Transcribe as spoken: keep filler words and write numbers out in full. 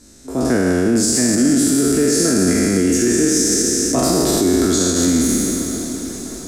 Quaternions and use the replacement name matrices, but not will present you.